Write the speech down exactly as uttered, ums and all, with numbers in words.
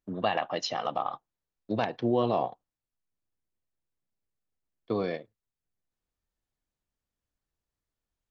五百来块钱了吧？五百多了。对，